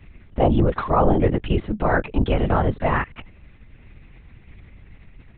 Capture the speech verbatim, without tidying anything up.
Then he would crawl under the piece of bark and get it on his back.